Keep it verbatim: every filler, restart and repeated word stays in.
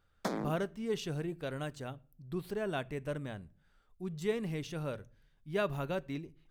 भारतीय शहरीकरणाच्या दुसऱ्या लाटेदरम्यान उज्जैन हे शहर या भागातील